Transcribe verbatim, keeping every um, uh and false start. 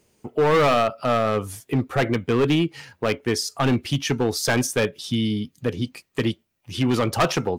aura of impregnability, like this unimpeachable sense that he that he that he he was untouchable,